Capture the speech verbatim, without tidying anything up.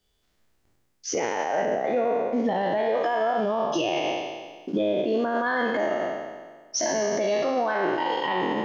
O sea, yo, la verdad, yo cagado, no quiero. De ti, mamá, o sea, me gustaría como al, al, al